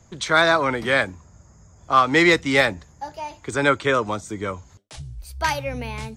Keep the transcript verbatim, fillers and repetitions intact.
Try that one again. Uh, maybe at the end. Okay. Because I know Caleb wants to go. Spider-Man.